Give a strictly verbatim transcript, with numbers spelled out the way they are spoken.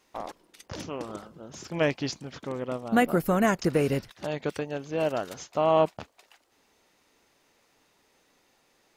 Foda-se, como é que isto não ficou gravado? Microphone activated. É que eu tenho a dizer, olha, stop.